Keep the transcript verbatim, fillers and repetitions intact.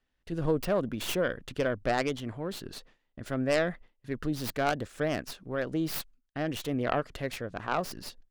To the hotel, to be sure, to get our baggage and horses, and from there, if it pleases God, to France, where at least I understand the architecture of the houses.